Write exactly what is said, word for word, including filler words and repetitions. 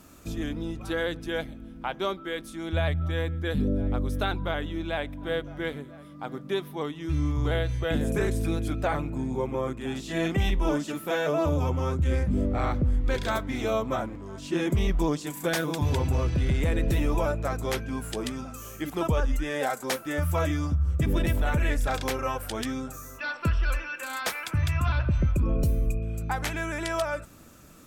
Ṣe mi jẹ́jẹ́, I don't bet you like tete. I go stand by you like Pepe. I go dey for you, pẹ́pẹ́. It takes two to tango, ọmọge. Ṣe mi bó ṣe fẹ́ o, ọmọge. Ah, make I be your man. Ṣe mi bó ṣe fẹ́ o, ọmọge. Anything you want, I go do for you. If nobody there, I go there for you. Even if na race, I go run for you. Just to show you that I really, really want you. I really, really want you.